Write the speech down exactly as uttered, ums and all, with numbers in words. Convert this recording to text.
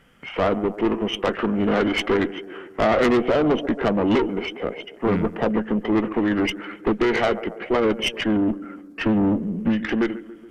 side of the political spectrum in the United States. Uh, and it's almost become a litmus test for mm. Republican political leaders that they had to pledge to to be committed